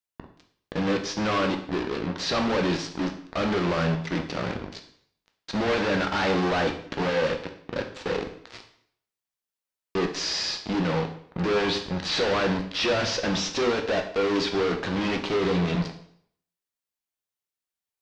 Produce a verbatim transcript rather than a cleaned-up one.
And it's not, somewhat is underlined three times. It's more than I like bread, let's say. It's, you know, there's, so I'm just, I'm still at that phase where communicating and